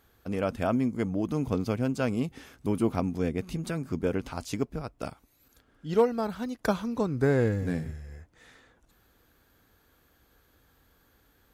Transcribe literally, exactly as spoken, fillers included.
아니라 대한민국의 모든 건설 현장이 노조 간부에게 팀장 급여를 다 지급해왔다. 이럴만 하니까 한 건데. 네.